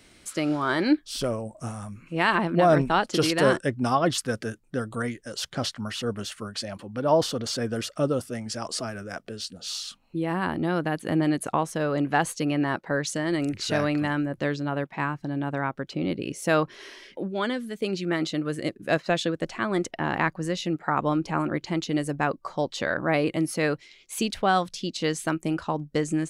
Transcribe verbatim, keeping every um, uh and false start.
interesting one. So, um, yeah, I've never one, thought to do that. Just to acknowledge that the, they're great as customer service, for example, but also to say there's other things outside of that business. Yeah, no, that's, and then it's also investing in that person and exactly. showing them that there's another path and another opportunity. So one of the things you mentioned was, especially with the talent uh, acquisition problem, talent retention is about culture, right? And so C twelve teaches something called business